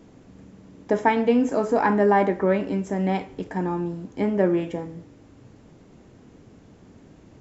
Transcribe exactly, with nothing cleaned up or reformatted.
the findings also underlie the growing Internet economy in the region